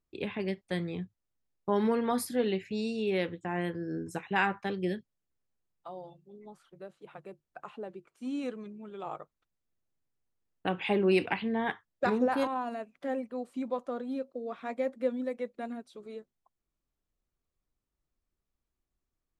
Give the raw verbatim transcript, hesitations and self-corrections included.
ايه حاجات تانية؟ هو مول مصر اللي فيه بتاع الزحلقة على التلج ده؟ اه، مول مصر ده فيه حاجات احلى بكتير من مول العرب. طب حلو، يبقى احنا زحلقة ممكن. على التلج وفيه بطاريق وحاجات جميلة جدا هتشوفيها.